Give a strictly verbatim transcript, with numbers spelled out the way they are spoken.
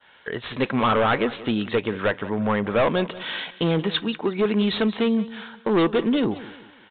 This is Nick Mataragas, the Executive Director of Memoriam Development, and this week we're giving you something a little bit new.